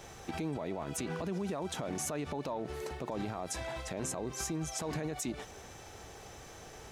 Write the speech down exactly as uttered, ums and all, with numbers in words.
經緯環節，我哋會有詳細報道。不過以下請首先收聽一節